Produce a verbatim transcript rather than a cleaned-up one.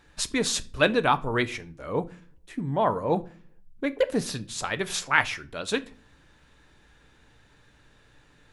Must be a splendid operation, though. Tomorrow. Magnificent sight of Slasher, does it?